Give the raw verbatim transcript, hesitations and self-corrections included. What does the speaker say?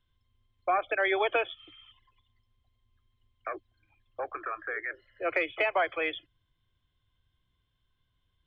Boston, are you with us? Oh, Oakland's on, say again. Okay, stand by, please.